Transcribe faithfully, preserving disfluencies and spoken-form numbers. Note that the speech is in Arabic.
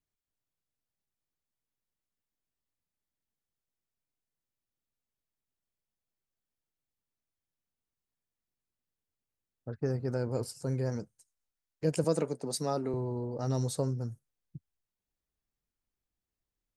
كده كده يبقى سلطان جامد. جات لي فترة كنت بسمع له. أنا مصمم.